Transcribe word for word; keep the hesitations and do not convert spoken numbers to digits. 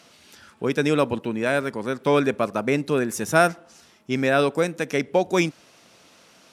Hoy he tenido la oportunidad de recorrer todo el departamento del Cesar y me he dado cuenta que hay poco interés